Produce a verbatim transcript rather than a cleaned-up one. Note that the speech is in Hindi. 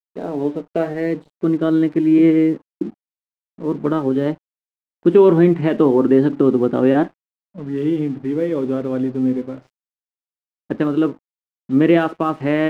क्या हो सकता है जिसको निकालने के लिए और बड़ा हो जाए? कुछ और हिंट है तो और दे सकते हो तो बताओ यार। अब यही हिंट थी भाई, औजार वाली तो मेरे पास। अच्छा, मतलब मेरे आसपास है